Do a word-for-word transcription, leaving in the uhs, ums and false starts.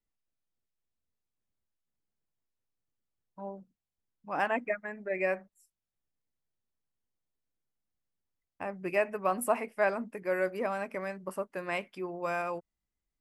أوه. وانا كمان بجد. بجد بنصحك فعلا تجربيها، وانا كمان اتبسطت معاكي.